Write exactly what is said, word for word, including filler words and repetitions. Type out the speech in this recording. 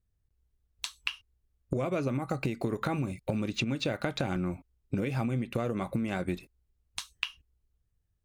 Wabazamu akakeekuro kamwe omuri kimwe kya kataano nooyihamu emitwaro makumi abiri.